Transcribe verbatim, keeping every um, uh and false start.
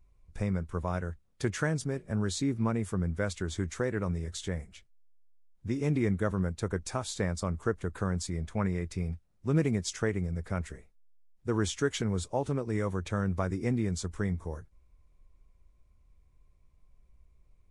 payment provider, to transmit and receive money from investors who traded on the exchange. The Indian government took a tough stance on cryptocurrency in twenty eighteen, limiting its trading in the country. The restriction was ultimately overturned by the Indian Supreme Court.